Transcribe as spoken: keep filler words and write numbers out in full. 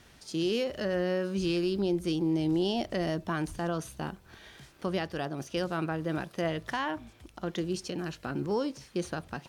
Ci wzięli między innymi pan starosta powiatu radomskiego, pan Waldemar Trelka, oczywiście nasz pan wójt Wiesław Pachnicki.